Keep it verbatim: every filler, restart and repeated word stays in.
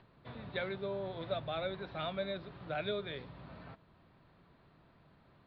ज्यावेळी जो होता बारावी ते सहा महिने झाले होते